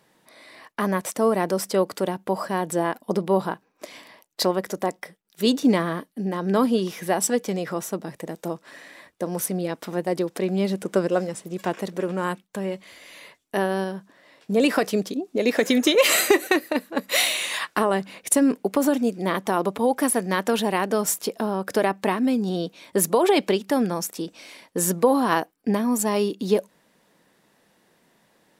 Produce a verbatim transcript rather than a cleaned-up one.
A nad tou radosťou, ktorá pochádza od Boha. Človek to tak vidí na, na mnohých zasvetených osobách, teda to, to musím ja povedať úprimne, že tuto vedľa mňa sedí páter Bruno a to je... Uh, nelichotím ti, nelichotím ti. Ale chcem upozorniť na to, alebo poukázať na to, že radosť, ktorá pramení z Božej prítomnosti, z Boha, naozaj je